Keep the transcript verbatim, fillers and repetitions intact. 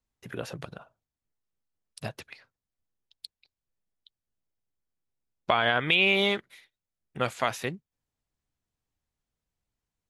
Típicas empanadas. La típica. Para mí no es fácil.